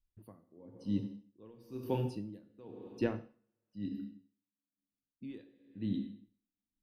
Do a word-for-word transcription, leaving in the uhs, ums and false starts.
法国及俄罗斯风琴演奏家及乐理